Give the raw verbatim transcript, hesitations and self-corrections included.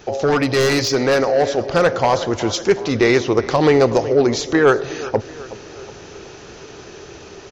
forty days, and then also Pentecost, which was fifty days with the coming of the Holy Spirit.